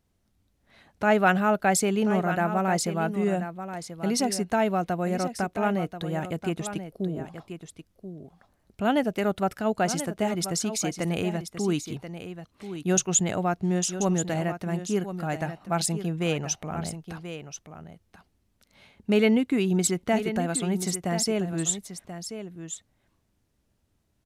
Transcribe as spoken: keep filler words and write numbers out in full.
Taivaan halkaisee linnunradan valaiseva vyö, ja lisäksi taivaalta voi erottaa planeettoja ja tietysti kuun. Planeetat erottuvat kaukaisista tähdistä siksi, että ne eivät tuiki. Joskus ne ovat myös huomiota herättävän kirkkaita, varsinkin Venus-planeetta. Meille nykyihmisille tähtitaivas on itsestäänselvyys,